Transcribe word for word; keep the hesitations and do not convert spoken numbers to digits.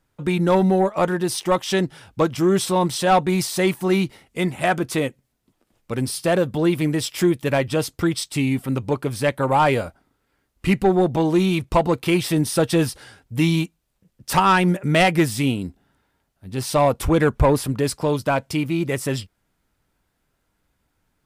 be no more utter destruction, but Jerusalem shall be safely inhabited. But instead of believing this truth that I just preached to you from the book of Zechariah, people will believe publications such as the Time magazine. I just saw a Twitter post from disclosed dot T V that says